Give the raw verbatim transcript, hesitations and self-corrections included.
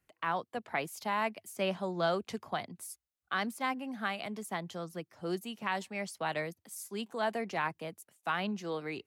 without the price tag, say hello to Quince. I'm snagging high-end essentials like cozy cashmere sweaters, sleek leather jackets, fine jewelry,